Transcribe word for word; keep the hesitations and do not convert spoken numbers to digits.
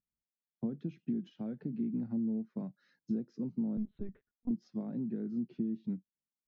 Heute spielt Schalke gegen Hannover sechsundneunzig, und zwar in Gelsenkirchen.